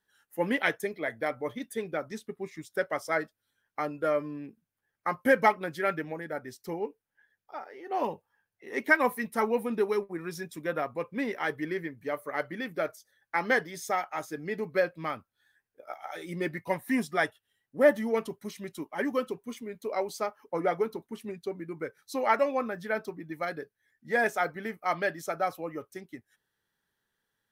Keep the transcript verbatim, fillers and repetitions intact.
For me, I think like that, but he thinks that these people should step aside and um, and pay back Nigerians the money that they stole. Uh, you know, it kind of interwoven the way we reason together. But me, I believe in Biafra. I believe that Ahmed Issa, as a middle belt man, uh, he may be confused, like, where do you want to push me to? Are you going to push me into Hausa, or you are going to push me into middle belt? So I don't want Nigeria to be divided. Yes, I believe Ahmed Issa, that's what you're thinking.